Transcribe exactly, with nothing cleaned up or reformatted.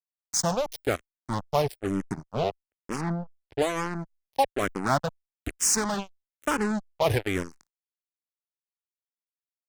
So let's get to a place where you can walk, run, climb, hop like a rabbit, get silly, funny, whatever you like.